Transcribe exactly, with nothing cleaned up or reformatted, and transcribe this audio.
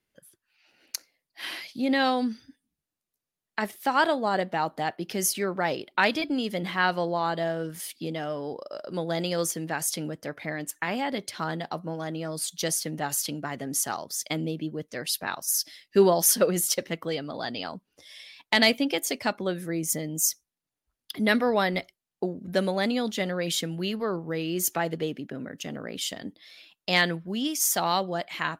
You know, I've thought a lot about that because you're right. I didn't even have a lot of, you know, uh, millennials investing with their parents. I had a ton of millennials just investing by themselves and maybe with their spouse, who also is typically a millennial. And I think it's a couple of reasons. Number one, w- the millennial generation, we were raised by the baby boomer generation. And we saw what happened